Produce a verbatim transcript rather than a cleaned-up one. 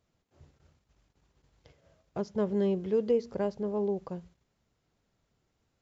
основные блюда из красного лука